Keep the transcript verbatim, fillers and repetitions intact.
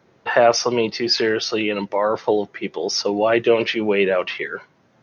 hassle me too seriously in a bar full of people, so why don't you wait out here?